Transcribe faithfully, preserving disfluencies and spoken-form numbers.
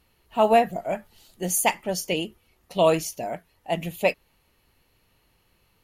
However, the sacristy, cloister and refectory